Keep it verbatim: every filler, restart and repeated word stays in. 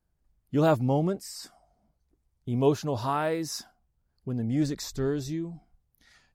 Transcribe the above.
You'll have moments, emotional highs, when the music stirs you.